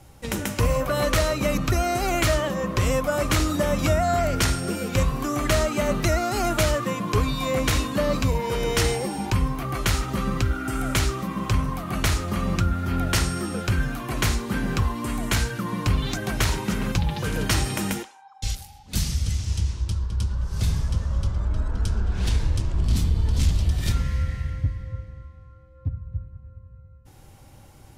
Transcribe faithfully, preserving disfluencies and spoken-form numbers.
தேவதையை தேட தேவையில்லையே, என்னுடைய தேவதை பொய்யே இல்லையே.